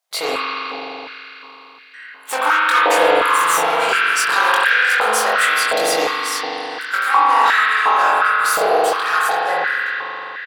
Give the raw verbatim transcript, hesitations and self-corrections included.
two. The great doctrine of the four healers covered both conceptions of disease. Upon their hanging alone, it was thought that have to bend